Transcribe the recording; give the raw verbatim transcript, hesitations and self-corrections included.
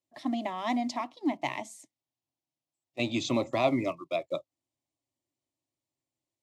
coming on and talking with us. Thank you so much for having me on, Rebecca.